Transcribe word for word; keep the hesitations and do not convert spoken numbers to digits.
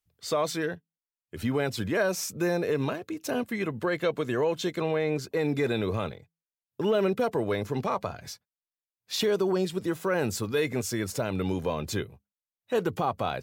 Saucier? If you answered yes, then it might be time for you to break up with your old chicken wings and get a new honey. Lemon pepper wing from Popeyes. Share the wings with your friends so they can see it's time to move on too. Head to Popeyes